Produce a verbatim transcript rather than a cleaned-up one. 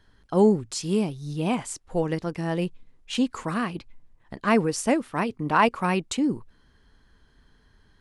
Oh dear, yes, poor little girlie. She cried, and I was so frightened I cried too.